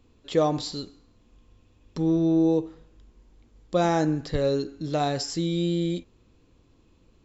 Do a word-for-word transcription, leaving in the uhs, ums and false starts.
jumps bu pantelasi